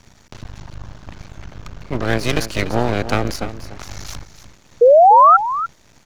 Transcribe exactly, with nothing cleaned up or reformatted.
Бразильские голые танцы.